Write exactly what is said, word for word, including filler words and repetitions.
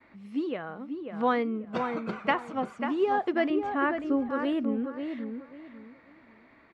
Wir, wir wollen, wollen das, was das, wir was über den Tag über den so Tag bereden, so bereden